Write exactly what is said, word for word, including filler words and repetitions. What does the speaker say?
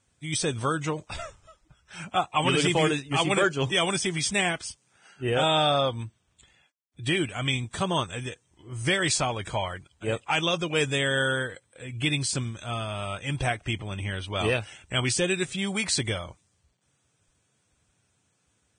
You said Virgil. uh, I want to see if he, I wanna, Virgil. Yeah, I want to see if he snaps. Yeah. Um, dude, I mean, come on. Very solid card. Yep. I love the way they're getting some uh Impact people in here as well. Yeah. Now, we said it a few weeks ago.